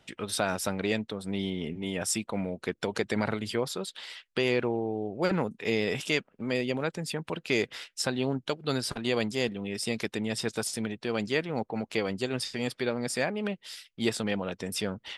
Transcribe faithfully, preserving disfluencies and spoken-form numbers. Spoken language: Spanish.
o sea, sangrientos ni, ni así como que toque temas religiosos, pero bueno, eh, es que me llamó la atención porque salió un top donde salía Evangelion y decían que tenía cierta similitud de Evangelion o como que Evangelion se había inspirado en ese anime y eso me llamó la atención.